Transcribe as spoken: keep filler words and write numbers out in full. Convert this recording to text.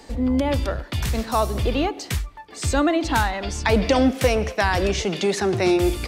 Never been called an idiot so many times. I don't think that you should do something